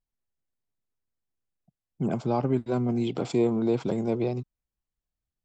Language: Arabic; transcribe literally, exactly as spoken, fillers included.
لا في العربي لا، ماليش بقى في اللي هي في الأجنبي يعني.